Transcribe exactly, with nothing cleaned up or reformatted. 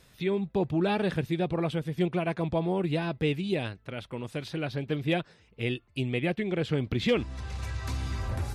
Popular ejercida por la asociación Clara Campoamor ya pedía, tras conocerse la sentencia, el inmediato ingreso en prisión.